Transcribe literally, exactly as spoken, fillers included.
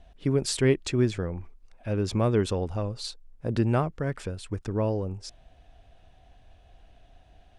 He went straight to his room, at his mother's old house, and did not breakfast with the Rowlands.